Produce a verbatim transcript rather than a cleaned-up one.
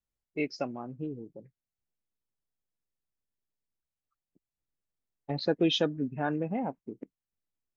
एक समान ही होगा। ऐसा कोई शब्द ध्यान में है आपके?